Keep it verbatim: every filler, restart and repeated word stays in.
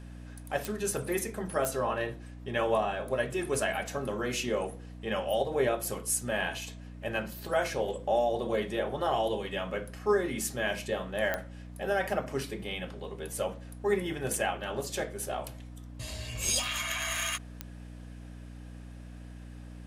I threw just a basic compressor on it. You know, uh, what I did was I, I turned the ratio, you know, all the way up so it's smashed, and then threshold all the way down. Well, not all the way down, but pretty smashed down there. And then I kind of pushed the gain up a little bit. So we're going to even this out. Now let's check this out.